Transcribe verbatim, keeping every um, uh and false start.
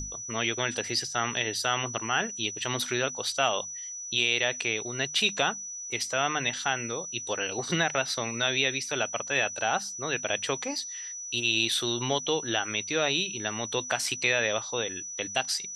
¿no? Yo con el taxista estábamos, estábamos normal y escuchamos ruido al costado. Y era que una chica estaba manejando y por alguna razón no había visto la parte de atrás, ¿no? Del parachoques y su moto la metió ahí y la moto casi queda debajo del, del taxi.